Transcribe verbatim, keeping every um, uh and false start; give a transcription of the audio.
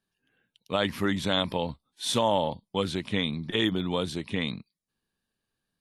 Like, for example, Saul was a king, David was a king.